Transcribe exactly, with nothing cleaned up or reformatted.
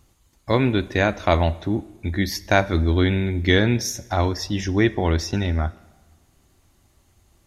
Homme de théâtre avant tout, Gustav Gründgens a aussi joué pour le cinéma.